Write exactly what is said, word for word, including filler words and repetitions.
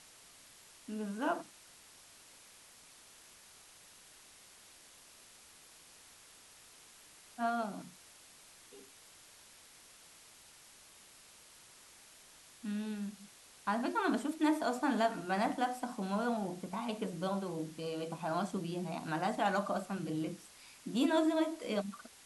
بالظبط. اه. امم. على فكرة انا بشوف ناس اصلا لاب... بنات لابسة خمار وبتتعاكس برضه وبيتحرشوا بيها، يعني ملهاش علاقة اصلا باللبس. دي نظرة